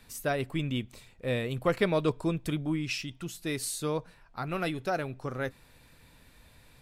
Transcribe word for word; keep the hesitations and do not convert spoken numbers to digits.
e quindi eh, in qualche modo contribuisci tu stesso a non aiutare un corretto